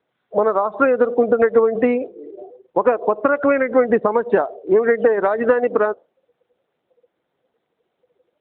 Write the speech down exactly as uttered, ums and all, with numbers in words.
మన రాష్ట్రం ఎదుర్కొంటున్నటువంటి ఒక కొత్త రకమైనటువంటి సమస్య ఏమిటంటే రాజధాని ప్రా